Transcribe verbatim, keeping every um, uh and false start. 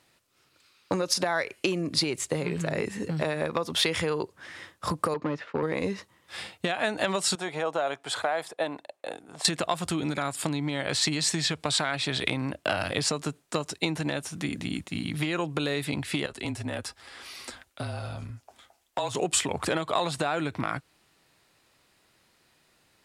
Omdat ze daarin zit de hele mm-hmm. tijd. Uh, wat op zich heel goedkoop metafoor is. Ja, en, en wat ze natuurlijk heel duidelijk beschrijft... en uh, er zitten af en toe inderdaad van die meer essayistische passages in... Uh, is dat het, dat internet, die, die, die wereldbeleving via het internet... Uh, alles opslokt en ook alles duidelijk maakt.